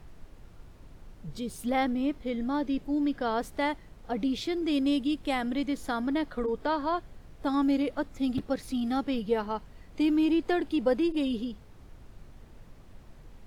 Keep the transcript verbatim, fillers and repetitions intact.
जिसलै में फिल्मा दी भूमिका आस्तै आडीशन देने गी कैमरे दे सामनै खड़ोता हा तां मेरे हत्थें गी परसीना पेई गेआ हा ते मेरी धड़की बधी गेई ही।